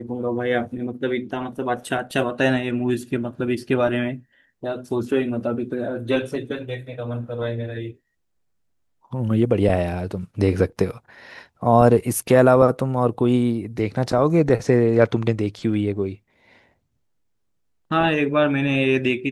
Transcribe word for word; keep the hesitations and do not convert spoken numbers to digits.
देखूंगा भाई। आपने मतलब इतना मतलब अच्छा अच्छा बताया ना ये मूवीज के मतलब इसके बारे में। यार सोचो ही मत, अभी तो यार जल्द से जल्द देखने का मन कर रहा है मेरा ये। हम्म, ये बढ़िया है यार, तुम देख सकते हो। और इसके अलावा तुम और कोई देखना चाहोगे जैसे, या तुमने देखी हुई है कोई? हाँ, एक बार मैंने ये देखी